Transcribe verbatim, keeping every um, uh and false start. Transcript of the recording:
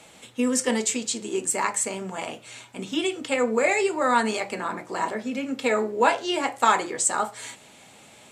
He was going to treat you the exact same way. And he didn't care where you were on the economic ladder. He didn't care what you had thought of yourself.